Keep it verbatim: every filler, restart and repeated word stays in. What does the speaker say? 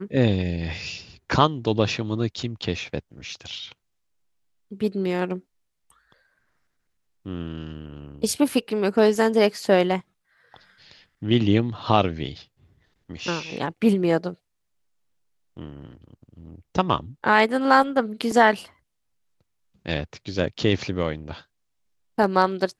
Ee, kan dolaşımını kim keşfetmiştir? Bilmiyorum. Hmm, Hiçbir fikrim yok. O yüzden direkt söyle. William Harvey'miş. Ha, ya bilmiyordum. Hmm, tamam. Aydınlandım. Güzel. Evet, güzel, keyifli bir oyunda. Tamamdır.